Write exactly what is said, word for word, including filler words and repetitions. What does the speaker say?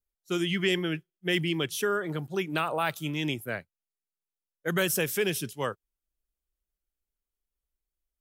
so that you be, may be mature and complete, not lacking anything. Everybody say, finish its work.